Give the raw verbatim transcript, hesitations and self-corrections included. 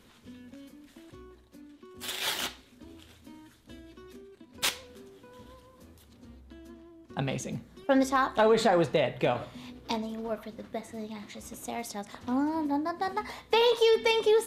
Amazing. From the top? I wish I was dead. Go. And the award for the best leading actress is Sarah Styles. Oh, no, no, no, no. Thank you, thank you